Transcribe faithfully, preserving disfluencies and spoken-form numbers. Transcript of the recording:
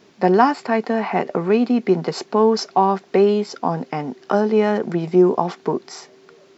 The last title had already been disposed of based on an earlier review of Boots.